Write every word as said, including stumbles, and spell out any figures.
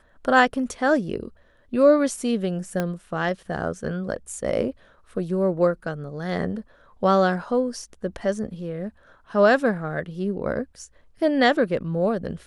but I can tell you, you're receiving some five thousand, let's say, for your work on the land, while our host, the peasant here, however hard he works, can never get more than